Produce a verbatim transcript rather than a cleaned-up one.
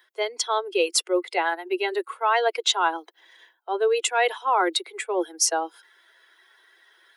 Then Tom Gates broke down and began to cry like a child, although he tried hard to control himself.